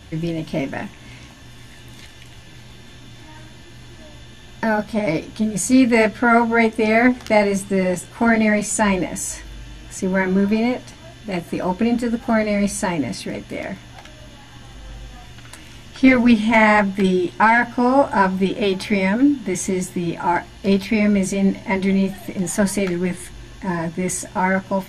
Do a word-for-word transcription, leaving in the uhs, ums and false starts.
Vina Cava. Okay, can you see the probe right there? That is the coronary sinus. See where I'm moving it? That's the opening to the coronary sinus right there. Here we have the auricle of the atrium. This is the atrium is in underneath, associated with uh, this auricle